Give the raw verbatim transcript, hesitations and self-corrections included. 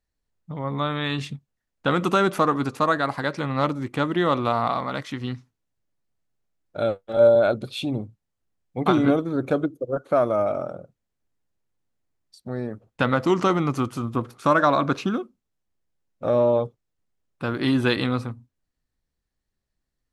والله ماشي. طب انت طيب بتتفرج بتتفرج على حاجات ليوناردو دي كابريو ولا مالكش فيه؟ آه آه، الباتشينو. ممكن الب... ليوناردو دي كابري اتفرجت على، اسمه ايه؟ طب ما تقول طيب انت بت- بت- بتتفرج على الباتشينو؟ اه. طب ايه زي ايه مثلا؟